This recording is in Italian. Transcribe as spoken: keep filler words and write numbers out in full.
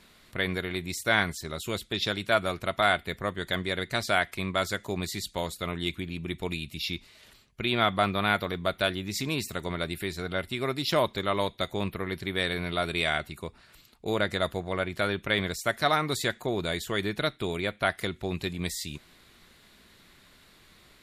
prendere le distanze. La sua specialità, d'altra parte, è proprio cambiare casacche in base a come si spostano gli equilibri politici. Prima ha abbandonato le battaglie di sinistra, come la difesa dell'articolo diciotto e la lotta contro le trivele nell'Adriatico. Ora che la popolarità del Premier sta calando, si accoda ai suoi detrattori e attacca il ponte di Messina.